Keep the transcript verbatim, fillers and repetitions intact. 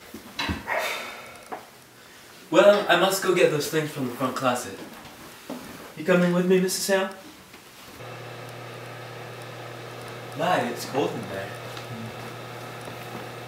Well, I must go get those things from the front closet. You coming with me, Missus Hale? My, it's cold in there.